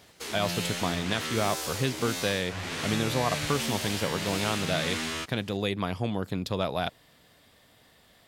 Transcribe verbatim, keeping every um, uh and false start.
I also took my nephew out for his birthday. I mean, there's a lot of personal things that were going on that I kind of delayed my homework until that last.